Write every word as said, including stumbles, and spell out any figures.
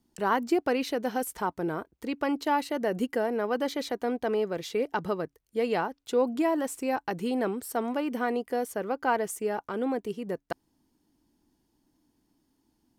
राज्यपरिषदः स्थापना त्रिपञ्चाशदधिक नवदशशतं तमे वर्षे अभवत्, यया चोग्यालस्य अधीनं संवैधानिक सर्वकारस्य अनुमतिः दत्ता।